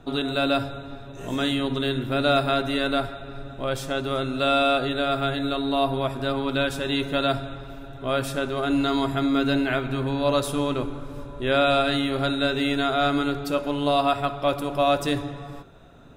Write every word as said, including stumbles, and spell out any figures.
مضل له ومن يضلل فلا هادي له، وأشهد أن لا إله إلا الله وحده لا شريك له، وأشهد أن محمدًا عبده ورسوله. يا أيها الذين آمنوا اتقوا الله حق تقاته